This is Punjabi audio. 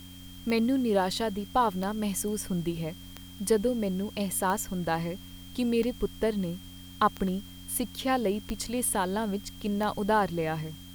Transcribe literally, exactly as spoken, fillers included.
ਮੈਨੂੰ ਨਿਰਾਸ਼ਾ ਦੀ ਭਾਵਨਾ ਮਹਿਸੂਸ ਹੁੰਦੀ ਹੈ ਜਦੋਂ ਮੈਨੂੰ ਅਹਿਸਾਸ ਹੁੰਦਾ ਹੈ ਕੀ ਮੇਰੇ ਪੁੱਤਰ ਨੇ ਆਪਣੀ ਸਿੱਖਿਆ ਲਈ ਪਿਛਲੇ ਸਾਲਾਂ ਵਿੱਚ ਕਿੰਨਾ ਉਧਾਰ ਲਿਆ ਹੈ।